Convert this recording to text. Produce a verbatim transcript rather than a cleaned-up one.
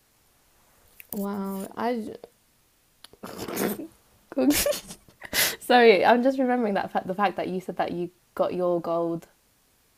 Wow, I sorry, I'm just remembering that fact, the fact that you said that you got your gold